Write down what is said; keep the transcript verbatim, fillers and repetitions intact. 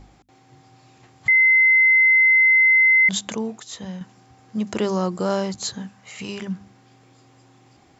инструкция не прилагается фильм